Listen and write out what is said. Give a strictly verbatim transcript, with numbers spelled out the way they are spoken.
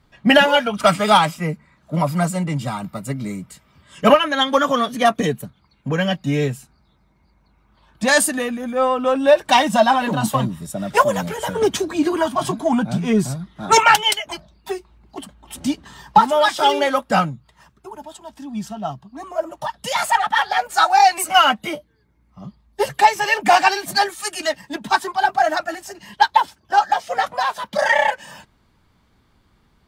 Mina ngalo kahle kahle kungafuna sente njani but sekulate. Yabona mina ngibona khona sikuyaphetha. Ngibona nga D S. D S le le lo le guys la le transfer. Yabona phela ngithukile kula basukhona D S. Noma ngene kuthi bathi washawune lockdown. Yabona bathi una three weeks lapha. Ngemali lo D S ngabalanza weni singati. Le guys le gaga le sinafikile liphatha impala impala lihamba lithi la lafuna kunasa.